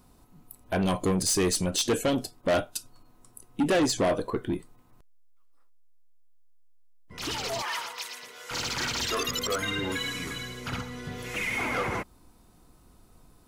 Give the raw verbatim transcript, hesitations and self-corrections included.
I'm not going to say it's much different, but he dies rather quickly.